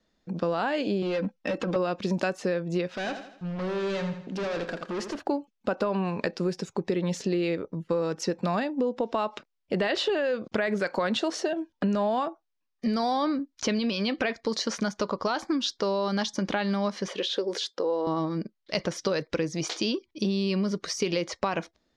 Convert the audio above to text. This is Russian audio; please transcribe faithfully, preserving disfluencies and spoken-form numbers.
была, и это была презентация в ди эф эф. Мы делали как выставку, потом эту выставку перенесли в Цветной, был поп-ап. И дальше проект закончился, но... Но, тем не менее, проект получился настолько классным, что наш центральный офис решил, что это стоит произвести, и мы запустили эти пары